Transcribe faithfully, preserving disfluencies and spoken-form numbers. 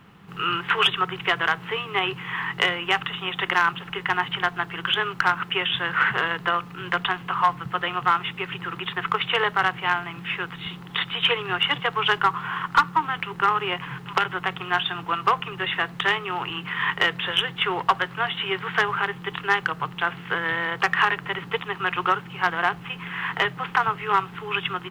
służyć modlitwie adoracyjnej. Ja wcześniej jeszcze grałam przez kilkanaście lat na pielgrzymkach pieszych do, do Częstochowy. Podejmowałam śpiew liturgiczny w kościele parafialnym wśród czcicieli Miłosierdzia Bożego, a po Medjugorje w bardzo takim naszym głębokim doświadczeniu i przeżyciu obecności Jezusa Eucharystycznego podczas tak charakterystycznych medjugorskich adoracji postanowiłam służyć modlitwie